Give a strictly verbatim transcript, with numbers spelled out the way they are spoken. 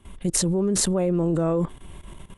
It's a woman's way, Mungo.